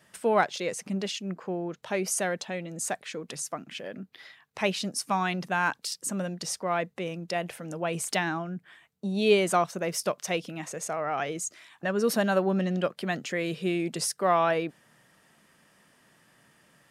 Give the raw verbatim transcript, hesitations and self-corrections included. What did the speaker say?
Before, actually, it's a condition called post-serotonin sexual dysfunction. Patients find that some of them describe being dead from the waist down years after they've stopped taking S S R Is. There was also another woman in the documentary who described